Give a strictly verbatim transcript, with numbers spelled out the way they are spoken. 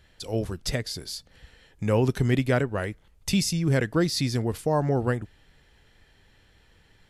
over Texas. No, the committee got it right. T C U had a great season with far more ranked